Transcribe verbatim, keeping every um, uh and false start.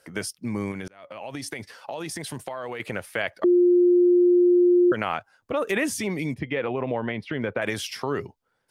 this moon is out. All these things, all these things from far away can affect or not. But it is seeming to get a little more mainstream that that is true.